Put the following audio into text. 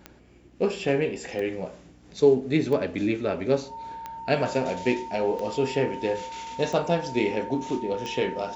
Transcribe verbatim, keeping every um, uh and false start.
because sharing is caring [what] so this is what I believe lah because I myself I bake I will also share with them then sometimes they have good food they also share with us